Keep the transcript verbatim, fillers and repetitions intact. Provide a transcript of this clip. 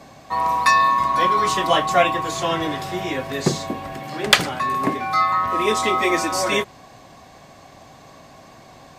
Maybe we should like try to get the song in the key of this wind time. And, we can, and the interesting thing is that Steve.